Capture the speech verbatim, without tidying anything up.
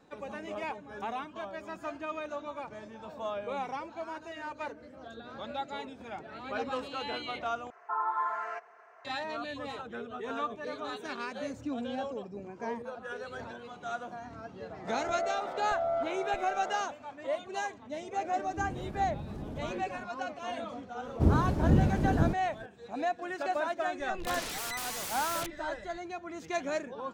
पता नहीं क्या हराम का पैसा समझा हुआ है लोगों का, वो हराम कमाते हैं यहाँ पर। बंदा कहाँ है दूसरा? मैं तो उसका घर बता रहा हूँ। ये लोग तेरे को ऐसे हाथ दे इसकी उंगलियां तोड़ दूंगा। घर बता उसका, यहीं पे घर बता। एक मिनट, यहीं पे घर बता, यहीं पे यहीं पे घर बताता है। हाँ घर लेकर चल, हमें हमें पुलिस के साथ जाएंगे हम घर। हाँ हम साथ चलेंगे पुलिस के घर।